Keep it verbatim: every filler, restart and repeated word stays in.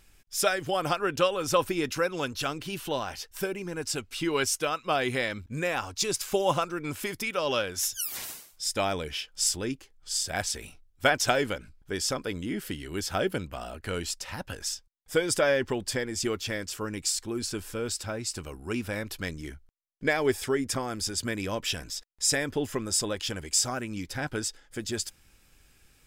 Save one hundred dollars off the Adrenaline Junkie flight. thirty minutes of pure stunt mayhem. Now just four hundred fifty dollars. Stylish, sleek, sassy. That's Haven. There's something new for you as Haven Bar goes tapas. Thursday, April tenth is your chance for an exclusive first taste of a revamped menu. Now with three times as many options. Sample from the selection of exciting new tapas for just